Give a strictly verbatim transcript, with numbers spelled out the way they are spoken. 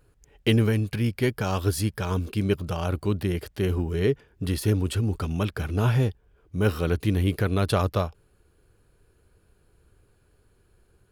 Inventory के कागजी काम की मिक़दार को देखते हुए जिसे मुझे मुकम्मल करना है, मैं गलती नहीं करना चाहता।